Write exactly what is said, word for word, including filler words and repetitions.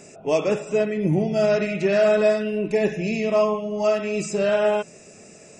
وبث منهما رجالا كثيرا ونساء